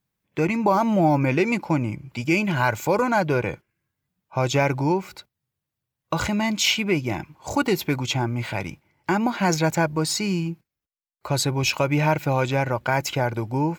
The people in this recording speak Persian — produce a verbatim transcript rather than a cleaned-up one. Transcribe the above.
داریم با هم معامله میکنیم، دیگه این حرفا رو نداره. هاجر گفت آخه من چی بگم؟ خودت بگو چند میخری. اما حضرت عباسی؟ کاسه بشقابی حرف هاجر را قطع کرد و گفت